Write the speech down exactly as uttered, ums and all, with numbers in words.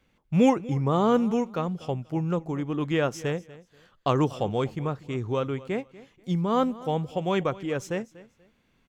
মোৰ ইমানবোৰ কাম সম্পূৰ্ণ কৰিবলগীয়া আছে আৰু সময়সীমা শেষ হোৱালৈকে ইমান কম সময় বাকী আছে।